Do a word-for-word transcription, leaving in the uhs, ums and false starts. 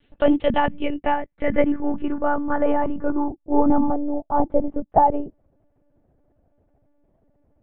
ಪ್ರಪಂಚದಾದ್ಯಂತ ಚದರಿ ಹೋಗಿರುವ ಮಲಯಾಳಿಗಳು ಓಣಂ ಅನ್ನು ಆಚರಿಸುತ್ತಾರೆ.